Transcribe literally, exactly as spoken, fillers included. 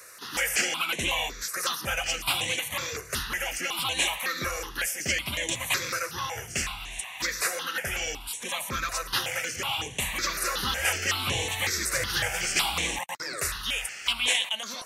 Yeah, M B L and the